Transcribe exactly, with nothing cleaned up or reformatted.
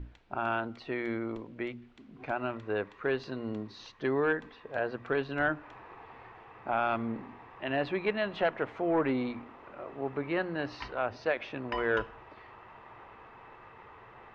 uh, to be kind of the prison steward as a prisoner. Um, and as we get into chapter forty, uh, we'll begin this uh, section where